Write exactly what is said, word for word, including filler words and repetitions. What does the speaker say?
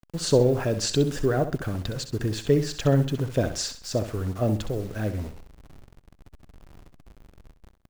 Sol had stood throughout the contest with his face turned to the fence, suffering untold agony.